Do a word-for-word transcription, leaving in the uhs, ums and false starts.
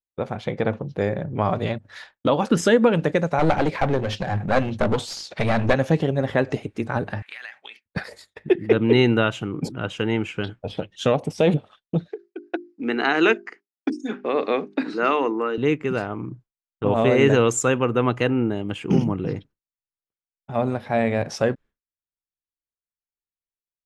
فعشان كده كنت باقعد يعني لو رُحت السايبر أنت كده اتعلّق عليك حبل المشنقة، ده أنت بُص يعني ده أنا فاكر إن أنا كلت حتّة علقة يا لهوي! ده منين ده عشان عشان إيه مش فاهم؟ عشان عشان رُحت السايبر. من أهلك؟ آه، آه. لا والله ليه كده يا عم؟ هو في هاقول إيه هو لك. السايبر ده مكان مشؤوم والّا إيه؟ هاقول لك حاجة السايب